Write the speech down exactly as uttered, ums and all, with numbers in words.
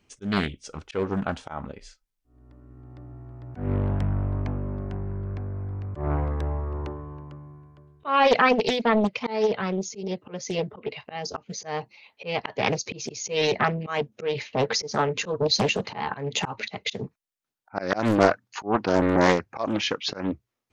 to the needs of children and families. Hi, I'm Evan McKay. I'm Senior Policy and Public Affairs Officer here at the N S P C C, and my brief focuses on children's social care and child protection. Hi, I'm Matt Ford. I'm a Partnerships and